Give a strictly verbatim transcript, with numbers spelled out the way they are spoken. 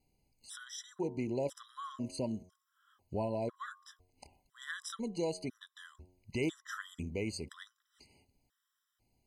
so she would be left alone some while I worked. We had some adjusting to do, day trading basically.